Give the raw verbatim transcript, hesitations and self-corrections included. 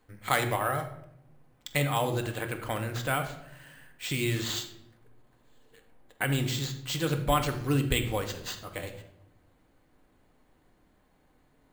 Haibara and all of the Detective Conan stuff. She's, I mean, she's she does a bunch of really big voices, okay?